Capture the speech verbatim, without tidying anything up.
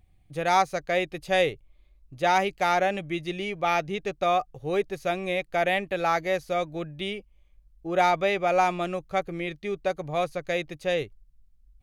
जरा सकैत छै, जाहि कारण बिजली बाधित तऽ होयत सङे करेन्ट लागय सँ गुड्डी उड़ाबयवला मनुक्खक मृत्यु तक भऽ सकैत छै।